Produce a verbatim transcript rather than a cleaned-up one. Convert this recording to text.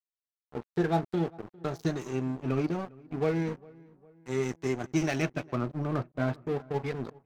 observan todo. Entonces el, el oído igual eh, te mantiene alerta cuando uno no está todo viendo.